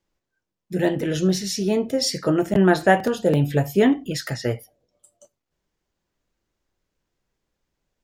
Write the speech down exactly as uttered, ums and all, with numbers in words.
Durante los meses siguientes se conocen más datos de la inflación y escasez.